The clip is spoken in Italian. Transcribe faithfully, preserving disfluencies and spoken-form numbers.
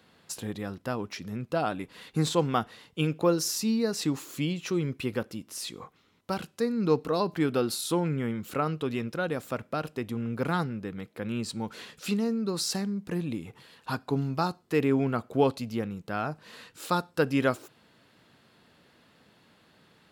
nostre realtà occidentali, insomma in qualsiasi ufficio impiegatizio, partendo proprio dal sogno infranto di entrare a far parte di un grande meccanismo, finendo sempre lì, a combattere una quotidianità fatta di raff-